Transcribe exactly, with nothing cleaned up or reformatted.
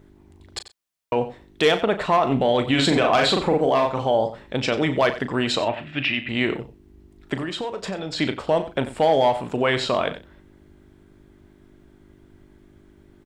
So, dampen a cotton ball using the isopropyl alcohol and gently wipe the grease off of the G P U. The grease will have a tendency to clump and fall off of the wayside.